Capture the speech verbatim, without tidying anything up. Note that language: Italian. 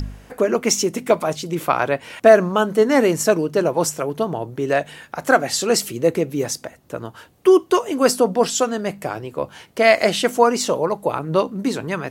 quello che siete capaci di fare per mantenere in salute la vostra automobile attraverso le sfide che vi aspettano. Tutto in questo borsone meccanico che esce fuori solo quando bisogna mettere